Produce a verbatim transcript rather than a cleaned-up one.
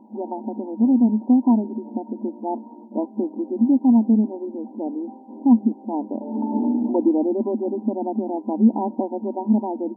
جماعت نظام دانشگاه فرهنگی پیشرفت کشور را شکل‌گیری تمدن نوین اسلامی تحقیق کرده. مدیرعامل بنیاد کرامت رضوی از آغاز بهره‌برداری